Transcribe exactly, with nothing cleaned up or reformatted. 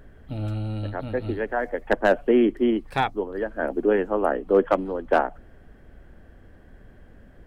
นะครับก็คือคล้ายๆกับ capacity ที่รวมระยะห่างไปด้วยเท่าไหร่โดยคำนวณจาก